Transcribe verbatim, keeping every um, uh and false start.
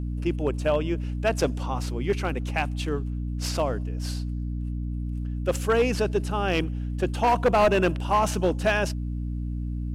People would tell you, that's impossible. You're trying to capture Sardis. The phrase at the time to talk about an impossible task